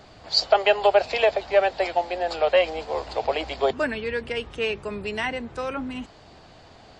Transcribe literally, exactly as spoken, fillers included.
Se están viendo perfiles efectivamente que combinen lo técnico, lo político. Bueno, yo creo que hay que combinar en todos los ministerios.